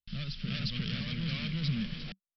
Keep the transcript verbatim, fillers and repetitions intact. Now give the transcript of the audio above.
That was pretty, that was pretty avant-garde, wasn't it?